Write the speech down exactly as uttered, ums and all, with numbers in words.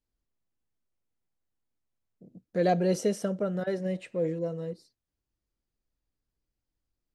Pra ele abrir exceção pra nós, né? Tipo, ajudar nós.